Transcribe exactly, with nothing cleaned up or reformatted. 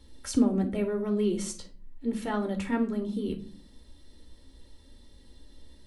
Next moment they were released and fell in a trembling heap.